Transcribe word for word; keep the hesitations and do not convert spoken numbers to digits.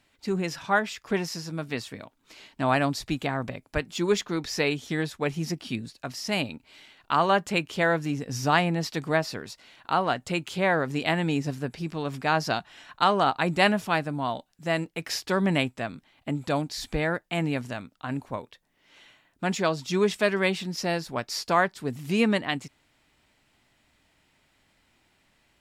to his harsh criticism of Israel. Now, I don't speak Arabic, but Jewish groups say here's what he's accused of saying. Allah, take care of these Zionist aggressors. Allah, take care of the enemies of the people of Gaza. Allah, identify them all, then exterminate them, and don't spare any of them, unquote. Montreal's Jewish Federation says what starts with vehement anti